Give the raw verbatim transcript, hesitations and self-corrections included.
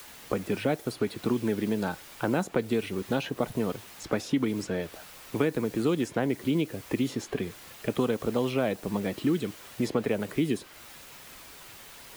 поддержать вас в эти трудные времена. А нас поддерживают наши партнеры. Спасибо им за это. В этом эпизоде с нами клиника «Три сестры», которая продолжает помогать людям, несмотря на кризис,